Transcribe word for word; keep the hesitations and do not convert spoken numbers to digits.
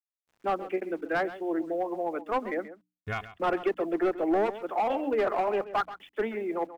Nou, dan kan de bedrijfsvoering morgen gewoon weer terugnemen. Ja. Maar het gaat om de grote loods met al die, al die pakken strien op